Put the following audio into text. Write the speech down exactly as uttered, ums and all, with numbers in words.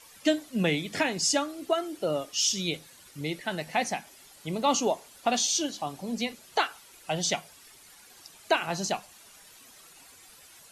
跟煤炭相关的事业，煤炭的开采，你们告诉我它的市场空间大还是小？大还是小？